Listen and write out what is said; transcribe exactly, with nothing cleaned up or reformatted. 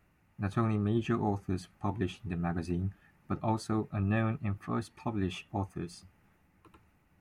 Not only major authors publish in the magazine, but also unknown and first-published authors.